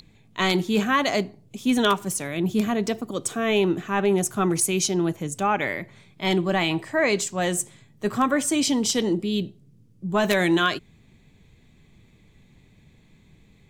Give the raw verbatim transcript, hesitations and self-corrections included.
And he had a, he's an officer, and he had a difficult time having this conversation with his daughter. And what I encouraged was the conversation shouldn't be whether or not